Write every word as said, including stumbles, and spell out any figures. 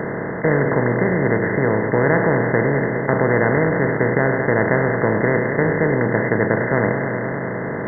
El comitè de direcció podrà conferir apoderaments especials per a casos concrets sense limitació de persones.